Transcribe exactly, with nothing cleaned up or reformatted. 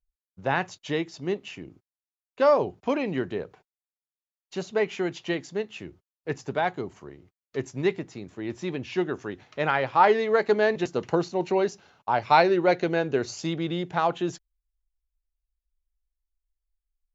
That's Jake's Mint Chew. Go, put in your dip. Just make sure it's Jake's Mint Chew. It's tobacco-free. It's nicotine-free. It's even sugar-free. And I highly recommend, just a personal choice, I highly recommend their C B D pouches.